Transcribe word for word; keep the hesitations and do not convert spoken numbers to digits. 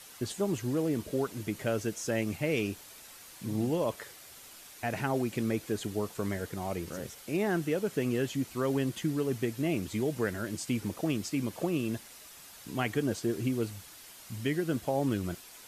This film is really important because it's saying, hey, look at how we can make this work for American audiences. Right. And the other thing is you throw in two really big names, Yul Brynner and Steve McQueen. Steve McQueen, my goodness, he was bigger than Paul Newman.